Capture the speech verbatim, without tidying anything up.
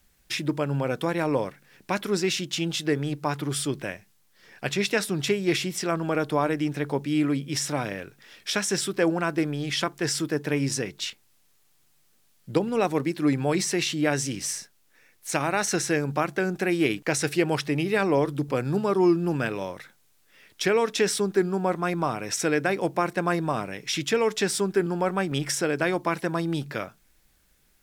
și după numărătoarea lor, patruzeci și cinci de mii patru sute. Aceștia sunt cei ieșiți la numărătoare dintre copiii lui Israel, șase sute unu de mii șapte sute treizeci. Domnul a vorbit lui Moise și i-a zis: țara să se împartă între ei, ca să fie moștenirea lor după numărul numelor. Celor ce sunt în număr mai mare să le dai o parte mai mare și celor ce sunt în număr mai mic să le dai o parte mai mică.